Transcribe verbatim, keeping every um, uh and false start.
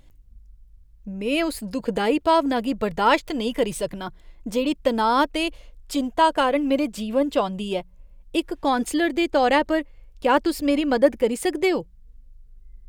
में उस दुखदाई भावना गी बर्दाश्त नेईं करी सकनां जेह्ड़ी तनाऽ ते चिंता कारण मेरे जीवन च औंदी ऐ। इक कौंसलर दे तौरै पर, क्या तुस मेरी मदद करी सकदे ओ?